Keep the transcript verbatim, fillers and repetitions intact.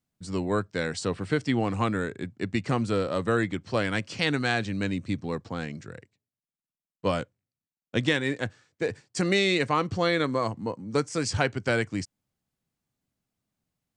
the work there. So for fifty-one hundred, it, it becomes a, a very good play. And I can't imagine many people are playing Drake. But again, it, uh, th- to me, if I'm playing him, uh, let's just hypothetically